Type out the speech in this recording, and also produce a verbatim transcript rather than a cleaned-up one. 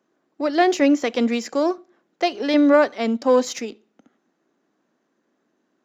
Woodlands Ring Secondary School Teck Lim Road and Toh Street